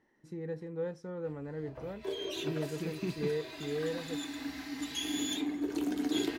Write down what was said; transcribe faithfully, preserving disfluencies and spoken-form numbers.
seguir haciendo eso de manera virtual y entonces si, si eras